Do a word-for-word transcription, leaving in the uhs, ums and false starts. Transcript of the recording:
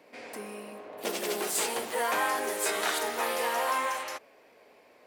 Ты, надежда моя.